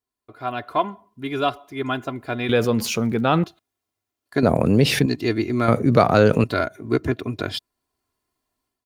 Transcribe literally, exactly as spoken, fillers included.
Arcana Punkt com. Wie gesagt, die gemeinsamen Kanäle sonst schon genannt. Genau, und mich findet ihr wie immer überall unter Whippet unter